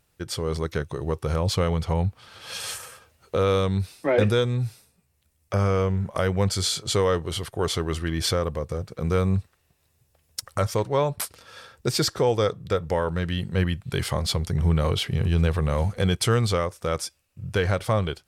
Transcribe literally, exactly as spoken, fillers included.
So I was like, what the hell? So I went home. Um, right. And then um, I went to, so I was, of course, I was really sad about that. And then I thought, well, let's just call that, that bar. Maybe, maybe they found something, who knows, you know, you never know. And it turns out that they had found it.